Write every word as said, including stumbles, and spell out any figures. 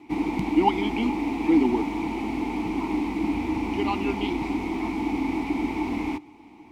You know what you do? Pray the word. Get on your knees.